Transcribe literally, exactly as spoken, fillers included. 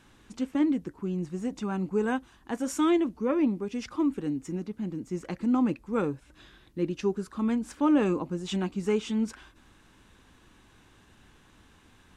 defended the Queen's visit to Anguilla as a sign of growing British confidence in the dependency's economic growth. Lady Chalker's comments follow opposition accusations